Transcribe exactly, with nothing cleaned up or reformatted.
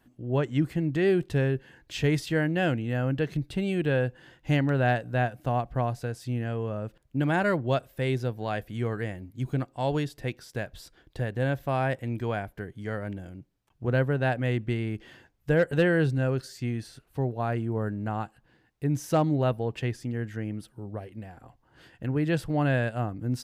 what you can do to chase your unknown, you know, and to continue to hammer that, that thought process, you know, of no matter what phase of life you're in, you can always take steps to identify and go after your unknown. Whatever that may be, there there is no excuse for why you are not in some level chasing your dreams right now. And we just want to um,